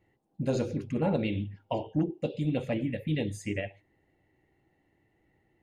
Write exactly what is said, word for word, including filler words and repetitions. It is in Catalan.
Desafortunadament, el club patí una fallida financera.